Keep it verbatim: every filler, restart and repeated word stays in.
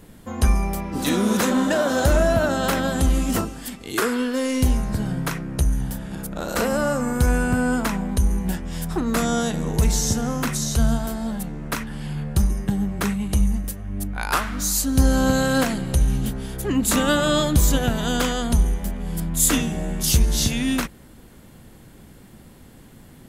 Do the night, your legs around my waist outside, and baby, I'll slide downtown to treat you.